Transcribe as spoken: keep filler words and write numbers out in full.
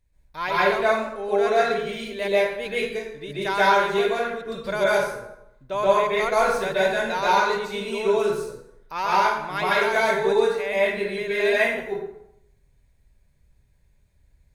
item oral B electric rechargeable toothbrush, द bakers dozen दालचीनी roles आ माइकाडोज and repellent